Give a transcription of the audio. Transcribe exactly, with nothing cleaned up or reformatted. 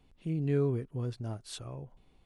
He knew it was not so.